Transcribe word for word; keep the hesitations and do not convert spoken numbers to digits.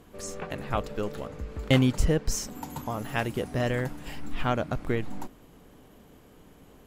and how to build one. Any tips on how to get better, how to upgrade